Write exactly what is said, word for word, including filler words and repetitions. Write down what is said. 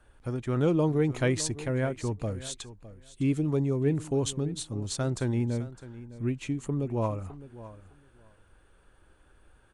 so that you are no longer in case to carry out your boast, even when your reinforcements on the Santo Nino reach you from La Guardia.